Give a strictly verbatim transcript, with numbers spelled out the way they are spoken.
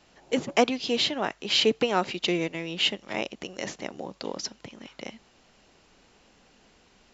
It's education what? It's shaping our future generation, right? I think that's their motto or something like that.